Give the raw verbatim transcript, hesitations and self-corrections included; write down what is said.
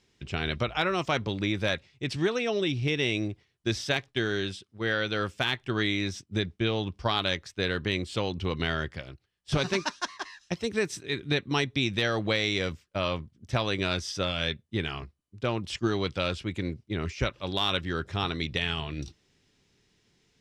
to China. But I don't know if I believe that. It's really only hitting the sectors where there are factories that build products that are being sold to America. So I think I think that's that might be their way of of telling us, uh, you know, don't screw with us. We can, you know, shut a lot of your economy down.